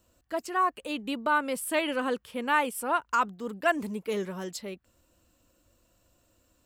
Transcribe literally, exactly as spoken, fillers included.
कचराक एहि डिब्बामे सड़ि रहल खेनाइसँ आब दुर्गन्ध निकलि रहल छैक।